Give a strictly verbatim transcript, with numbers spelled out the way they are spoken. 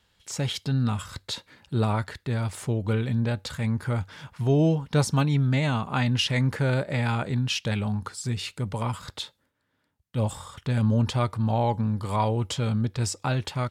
Zechte Nacht lag der Vogel in der Tränke, wo, dass man ihm mehr einschenke, er in Stellung sich gebracht. Doch der Montagmorgen graute mit des Alltags